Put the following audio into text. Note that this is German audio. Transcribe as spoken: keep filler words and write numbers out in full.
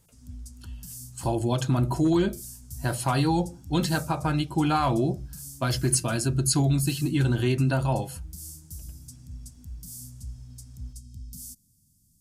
Frau Wortmann-Kool, Herr Feio und Herr Papanikolaou beispielsweise bezogen sich in ihren Reden darauf.